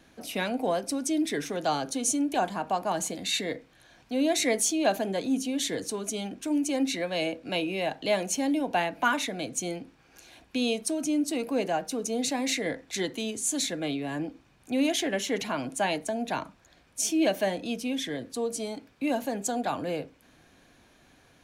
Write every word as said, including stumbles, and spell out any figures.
全国租金指数的最新调查报告显示，纽约市七月份的一居室租金中间值为每月两千六百八十美金，比租金最贵的旧金山市只低四十美元。纽约市的市场在增长，七月份一居室租金月份增长率